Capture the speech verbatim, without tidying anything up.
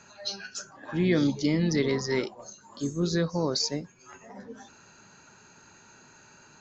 kuri iyo migenzereze ibuze hose